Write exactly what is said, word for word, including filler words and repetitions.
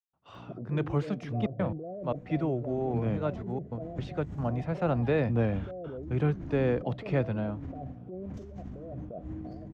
근데 벌써 춥긴 해요. 막 비도 오고 해 네. 가지고 날씨가 좀 많이 쌀쌀한데 네. 이럴 때 어떻게 해야 되나요?